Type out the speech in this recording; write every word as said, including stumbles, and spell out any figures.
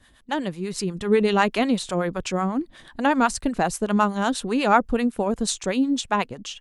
None of you seem to really like any story but your own, and I must confess that among us we are putting forth a strange baggage.